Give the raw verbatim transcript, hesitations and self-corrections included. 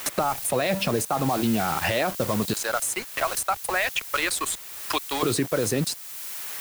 está flat, ela está numa linha reta, vamos dizer assim, ela está flat, preços futuros e presentes